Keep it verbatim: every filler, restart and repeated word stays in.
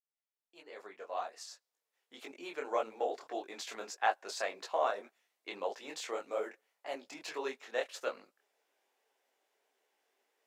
in every device. You can even run multiple instruments at the same time in multi-instrument mode and digitally connect them.